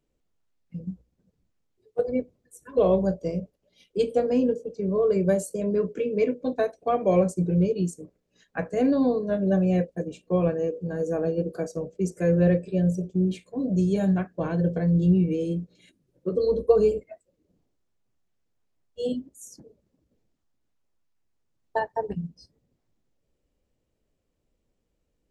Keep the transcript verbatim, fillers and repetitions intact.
Poderia começar logo até. E também no futevôlei vai ser meu primeiro contato com a bola, assim, primeiríssimo. Até no, na, na minha época de escola, né, nas aulas de educação física, eu era criança que me escondia na quadra para ninguém me ver. Todo mundo corria. Isso, exatamente.